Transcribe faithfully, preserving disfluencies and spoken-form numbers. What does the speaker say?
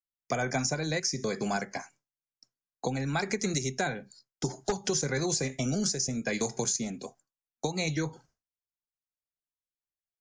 para alcanzar el éxito de tu marca. Con el marketing digital, tus costos se reducen en un sesenta y dos por ciento. Con ello,